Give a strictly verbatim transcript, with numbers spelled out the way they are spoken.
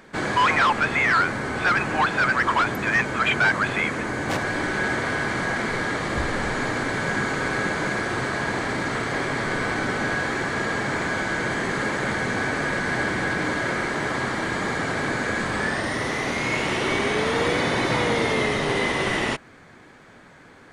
Calling Alpha Sierra, seven four seven request to end pushback received.